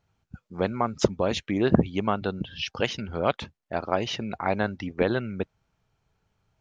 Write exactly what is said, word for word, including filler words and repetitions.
Wenn man zum Beispiel jemanden sprechen hört, erreichen einen die Wellen mit